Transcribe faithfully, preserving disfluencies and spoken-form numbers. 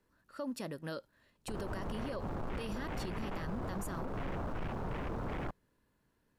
không trả được nợ. Chủ tàu cá ký hiệu T H chín hai tám tám sáu.